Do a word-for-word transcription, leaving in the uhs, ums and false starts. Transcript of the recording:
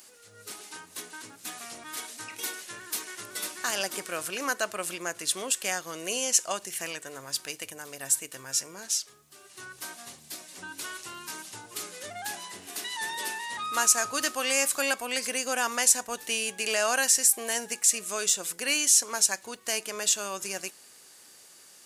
Αλλά και προβλήματα, προβληματισμούς και αγωνίες, ό,τι θέλετε να μας πείτε και να μοιραστείτε μαζί μας. Μας ακούτε πολύ εύκολα, πολύ γρήγορα μέσα από την τηλεόραση στην ένδειξη Voice of Greece. Μας ακούτε και μέσω διαδικτύου